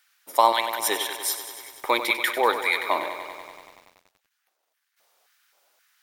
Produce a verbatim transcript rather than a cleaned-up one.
Following positions, pointing toward the opponent.